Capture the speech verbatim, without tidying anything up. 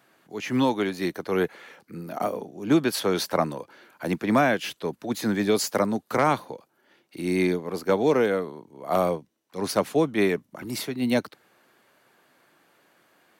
Очень много людей, которые любят свою страну, они понимают, что Путин ведет страну к краху. И разговоры о русофобии, они сегодня не актуальны.